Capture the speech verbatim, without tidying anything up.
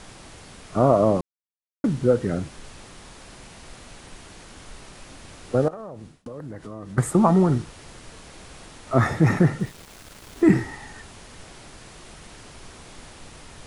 اه اه دلوقتي يعني. ما انا اه بقول لك اه بس هو عموما